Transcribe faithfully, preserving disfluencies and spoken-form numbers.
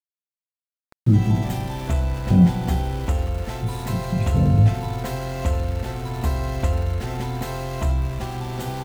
Mhm. Ja. Das ist nicht